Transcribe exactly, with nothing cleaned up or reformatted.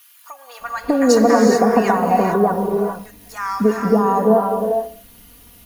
พรุ่งนี้มันวันหยุดราชการหรือยังหยุดยาวด้วย